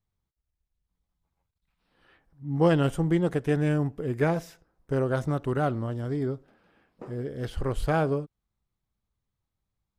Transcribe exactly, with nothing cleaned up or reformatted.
Bueno, es un vino que tiene un, eh, gas, pero gas natural, no añadido. Eh, es rosado.